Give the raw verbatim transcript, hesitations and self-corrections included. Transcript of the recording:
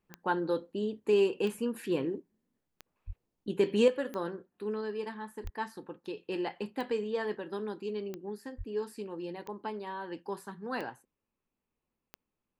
cuando a ti te es infiel y te pide perdón, tú no debieras hacer caso, porque el- esta pedida de perdón no tiene ningún sentido si no viene acompañada de cosas nuevas.